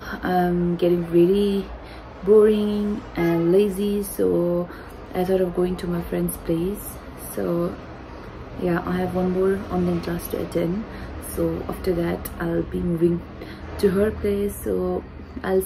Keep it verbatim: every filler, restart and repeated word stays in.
um, getting very boring and lazy, so I thought of going to my friend's place. So yeah, I have one more online class to attend, so after that I'll be moving to her place. So I'll